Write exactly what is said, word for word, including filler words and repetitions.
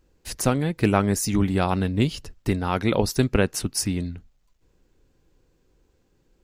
Mit der Kneifzange gelang es Juliane nicht, den Nagel aus dem Brett zu ziehen.